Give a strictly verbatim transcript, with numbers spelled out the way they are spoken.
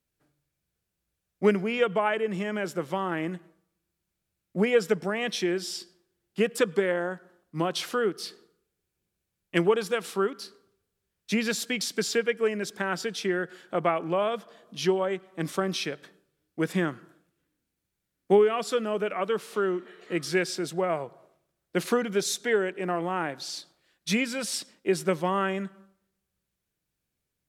When we abide in him as the vine, we as the branches get to bear much fruit. And what is that fruit? Jesus speaks specifically in this passage here about love, joy, and friendship with him. But we also know that other fruit exists as well. The fruit of the Spirit in our lives. Jesus is the vine,